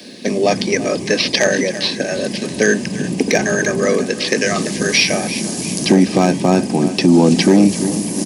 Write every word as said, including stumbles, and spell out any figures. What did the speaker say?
lucky about this target. Uh, that's the third gunner in a row that's hit it on the first shot. three five five point two one three.